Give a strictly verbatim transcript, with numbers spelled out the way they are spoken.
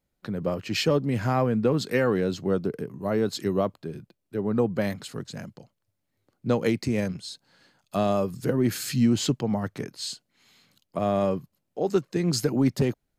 about. She showed me how in those areas where the riots erupted, there were no banks, for example, no A T Ms, uh, very few supermarkets, uh, all the things that we take